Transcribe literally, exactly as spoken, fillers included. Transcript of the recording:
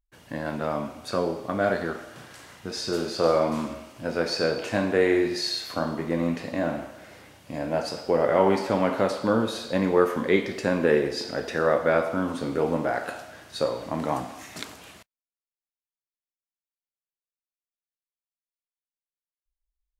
And um, so I'm out of here. This is, um, as I said, ten days from beginning to end. And that's what I always tell my customers, anywhere from eight to ten days. I tear out bathrooms and build them back. So I'm gone.